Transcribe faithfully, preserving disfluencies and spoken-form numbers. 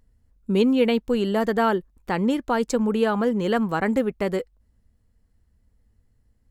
மின் இணைப்பு இல்லாததால் தண்ணீர் பாய்ச்ச முடியாமல் நிலம் வறண்டு விட்டது.